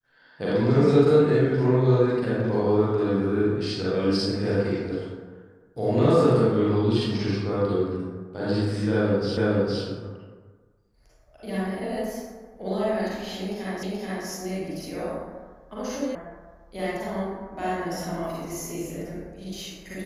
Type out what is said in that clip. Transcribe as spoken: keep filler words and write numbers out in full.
Ya bunların zaten en büyük problemi kendi babalarıyla evli, işte ailesindeki erkekler. Onlar zaten böyle olduğu için bu çocuklar da öyle. Bence diziyle alakası. Yani evet, olay bence kişinin kendi, kendisine bitiyor. Ama şöyle, yani tamam ben mesela Mafya dizisi izledim. Hiç kötü